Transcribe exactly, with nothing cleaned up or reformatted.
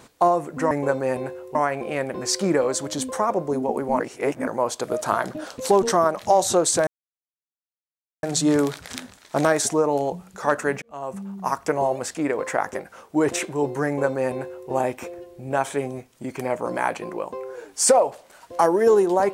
of drawing them in, drawing in mosquitoes, which is probably what we want to ignore most of the time. Flowtron also sends you a nice little cartridge of Octanol mosquito attractant, which will bring them in like nothing you can ever imagine will. So, I really like